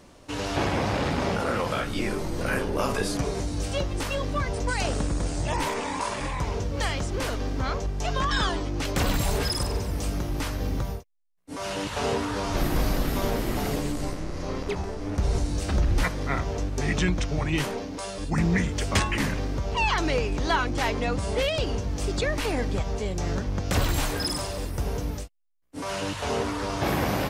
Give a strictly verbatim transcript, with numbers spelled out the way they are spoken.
I don't know about you, but I love this move. Stick steel part spray! Nice move, huh? Come on! Agent twenty-eight, we meet again. Hammy, long time no see. Did your hair get thinner?